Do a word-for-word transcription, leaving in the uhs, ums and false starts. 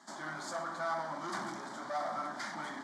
During the summertime on the move, it gets to about one hundred twenty